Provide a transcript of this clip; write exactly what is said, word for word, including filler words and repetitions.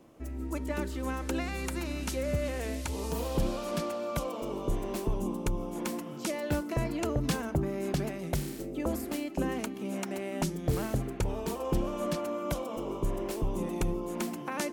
Without you, I'm lazy, yeah. Oh, yeah, look at you, my baby. You sweet like an